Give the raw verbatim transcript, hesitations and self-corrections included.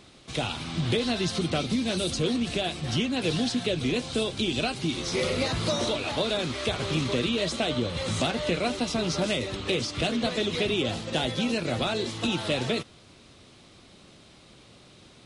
Ven a disfrutar de una noche única llena de música en directo y gratis. Colaboran Carpintería Estallo, Bar Terraza Sansanet, Escanda Peluquería, Talleres Raval y Cerveza.